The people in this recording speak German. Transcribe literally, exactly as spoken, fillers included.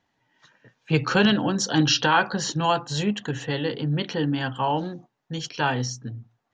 Wir können uns ein starkes Nord-Süd-Gefälle im Mittelmeerraum nicht leisten.